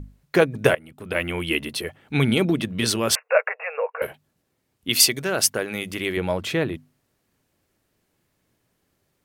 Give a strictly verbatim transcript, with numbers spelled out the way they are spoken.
Когда никуда не уедете? Мне будет без вас так одиноко». И всегда остальные деревья молчали,